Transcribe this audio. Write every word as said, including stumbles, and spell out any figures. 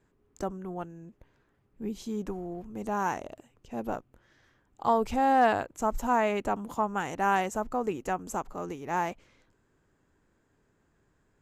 จำนวนวิธีดูไม่ได้แค่แบบเอาแค่ซับไทยจำความหมายได้ซับเกาหลีจำศัพท์เกาหลีได้